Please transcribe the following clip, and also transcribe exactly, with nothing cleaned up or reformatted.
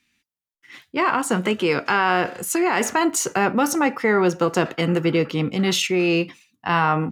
Yeah, awesome. Thank you. Uh, so yeah, I spent uh, most of my career was built up in the video game industry. Um,